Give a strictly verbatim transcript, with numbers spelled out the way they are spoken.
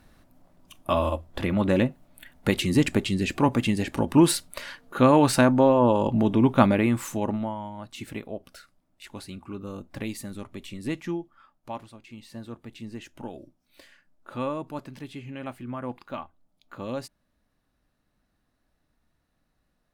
uh, trei modele, P cincizeci, P cincizeci Pro, P cincizeci Pro Plus, că o să aibă modulul camerei în formă cifrei opt și că o să includă trei senzori P cincizeci, patru sau cinci senzori P cincizeci Pro, că poate trece și noi la filmare opt K, că